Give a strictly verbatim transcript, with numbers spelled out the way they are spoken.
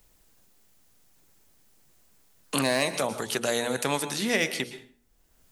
É, então, porque daí vai ter uma vida de rei aqui.